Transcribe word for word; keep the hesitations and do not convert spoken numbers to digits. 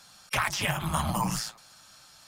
Gotcha, Mumbles.